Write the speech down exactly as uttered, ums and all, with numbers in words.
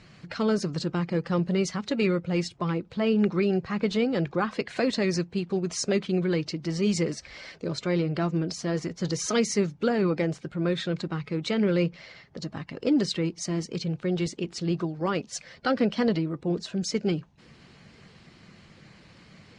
The colours of the tobacco companies have to be replaced by plain green packaging and graphic photos of people with smoking-related diseases. The Australian government says it's a decisive blow against the promotion of tobacco generally. The tobacco industry says it infringes its legal rights. Duncan Kennedy reports from Sydney.